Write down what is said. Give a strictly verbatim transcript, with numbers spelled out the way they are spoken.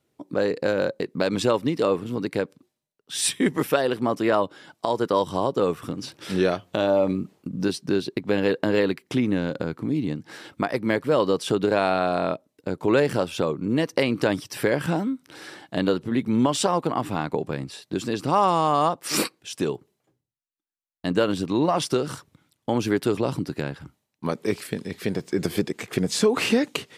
Bij, uh, bij mezelf niet overigens, want ik heb super veilig materiaal altijd al gehad overigens. Ja. Um, dus, dus ik ben re- een redelijk clean uh, comedian. Maar ik merk wel dat zodra uh, collega's of zo net één tandje te ver gaan en dat het publiek massaal kan afhaken opeens. Dus dan is het ha, pff, stil. En dan is het lastig om ze weer terug lachend te krijgen. Maar ik vind, ik vind het, dat vind ik, ik vind het zo gek.